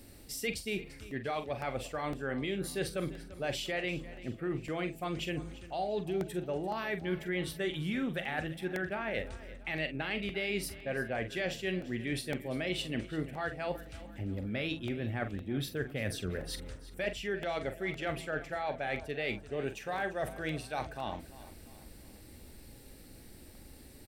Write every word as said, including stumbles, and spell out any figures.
sixty, your dog will have a stronger immune system, less shedding, improved joint function, all due to the live nutrients that you've added to their diet. And at ninety days, better digestion, reduced inflammation, improved heart health, and you may even have reduced their cancer risk. Fetch your dog a free Jumpstart trial bag today. Go to try rough greens dot com.